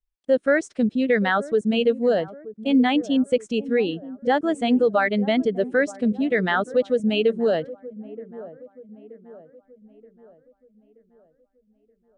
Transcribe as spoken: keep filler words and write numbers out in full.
The first computer mouse was made of wood. In nineteen sixty-three, Douglas Engelbart invented the first computer mouse which was made of wood.